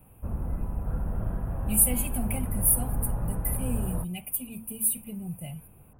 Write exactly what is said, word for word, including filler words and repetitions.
Il s'agit en quelque sorte de créer une activité supplémentaire.